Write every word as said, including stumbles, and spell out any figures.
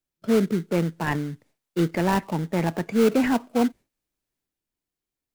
เพิ่นถูกแบ่งปันเอกราชของแต่ละประเทศได้รับความ